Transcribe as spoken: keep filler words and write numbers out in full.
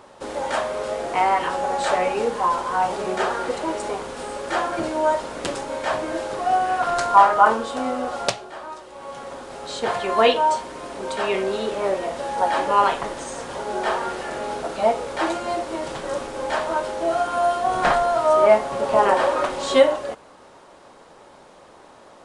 And I'm going to show you how I do the twin stance. Hard lunge you. Shift your weight into your knee area, like you're going like this. Okay? So yeah, you kind of shift